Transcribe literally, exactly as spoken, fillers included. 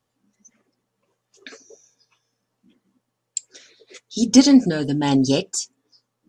He didn't know the man yet.